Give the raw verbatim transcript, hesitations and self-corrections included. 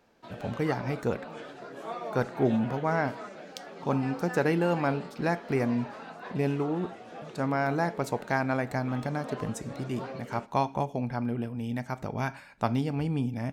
ผมก็อยากให้เกิดเกิดกลุ่มเพราะว่าคนก็จะได้เริ่มมาแลกเปลี่ยนเรียนรู้จะมาแลกประสบการณ์อะไรกันมันก็น่าจะเป็นสิ่งที่ดีนะครับก็ก็คงทำเร็วๆนี้นะครับแต่ว่าตอนนี้ยังไม่มีนะ